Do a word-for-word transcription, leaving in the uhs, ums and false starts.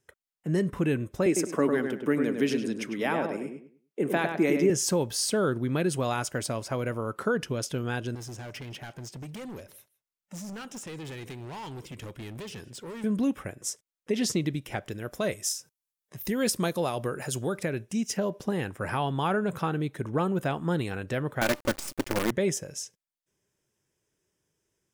and then put in place a program to bring their visions into reality. In fact, the idea is so absurd, we might as well ask ourselves how it ever occurred to us to imagine this is how change happens to begin with. This is not to say there's anything wrong with utopian visions, or even blueprints. They just need to be kept in their place. The theorist Michael Albert has worked out a detailed plan for how a modern economy could run without money on a democratic participatory basis.